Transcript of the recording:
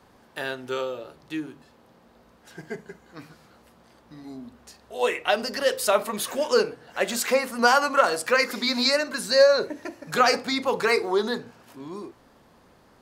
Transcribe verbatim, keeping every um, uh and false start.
And, uh, dude. Mood. Oi, I'm the Grips. I'm from Scotland. I just came from Edinburgh. It's great to be in here in Brazil. Great people, great women. Ooh.